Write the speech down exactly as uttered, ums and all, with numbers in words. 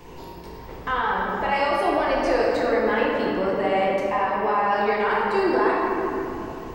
Um, but I also wanted to, to remind people that uh, while you're not doing black,